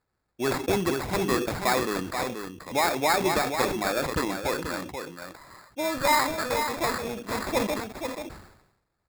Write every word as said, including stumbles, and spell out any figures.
was independent of fighter income. Why, why did that take my, that's pretty important, right? Well, that, because you